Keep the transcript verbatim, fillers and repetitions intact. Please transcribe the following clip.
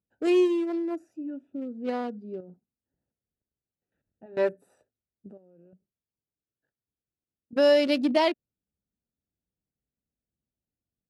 "Iy, onu nasıl yiyorsunuz ya?" diyor. Evet, doğru. Böyle gider